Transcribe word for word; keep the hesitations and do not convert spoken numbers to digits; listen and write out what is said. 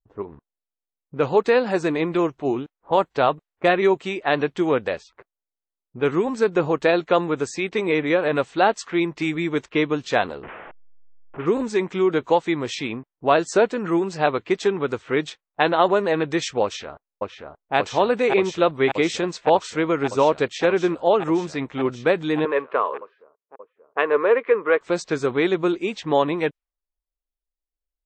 bathroom. The hotel has an indoor pool, hot tub, karaoke and a tour desk. The rooms at the hotel come with a seating area and a flat-screen T V with cable channel. Rooms include a coffee machine, while certain rooms have a kitchen with a fridge, an oven and a dishwasher. At Holiday Inn Club Vacations Fox River Resort at Sheraton, all rooms include bed linen and towel. An American breakfast is available each morning at